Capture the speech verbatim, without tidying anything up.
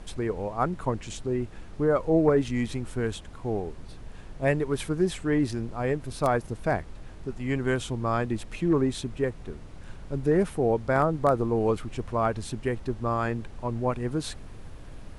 or unconsciously, we are always using first cause. And it was for this reason I emphasized the fact that the universal mind is purely subjective, and therefore bound by the laws which apply to subjective mind on whatever